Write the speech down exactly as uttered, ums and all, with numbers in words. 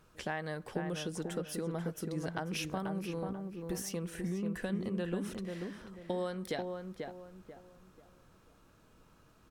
kleine komische kleine, Situation, man hat so diese Anspannung, so ein bisschen fühlen können in der Luft. Und ja. Und, ja.